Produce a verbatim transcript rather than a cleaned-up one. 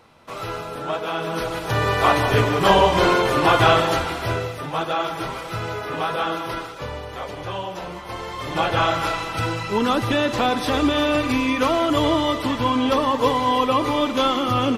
اونا که پرچم ایرانو تو دنیا بالا بردن